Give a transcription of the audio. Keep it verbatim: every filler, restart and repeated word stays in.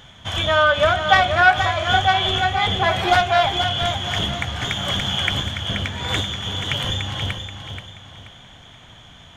のよんたいの最後のリードで差し上げ。